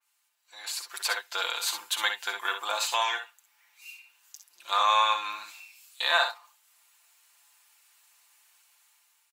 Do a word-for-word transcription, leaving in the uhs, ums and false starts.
I guess to protect the, to make the grip last longer. Um, yeah.